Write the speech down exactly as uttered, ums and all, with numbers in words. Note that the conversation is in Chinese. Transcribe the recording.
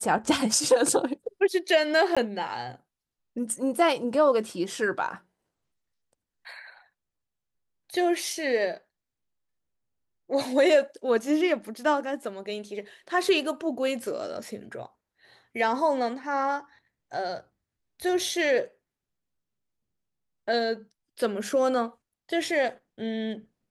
想要展示的东西，不是真的很难。你你再你给我个提示吧。就是我我也我其实也不知道该怎么给你提示，它是一个不规则的形状，然后呢，它呃就是呃怎么说呢？就是嗯，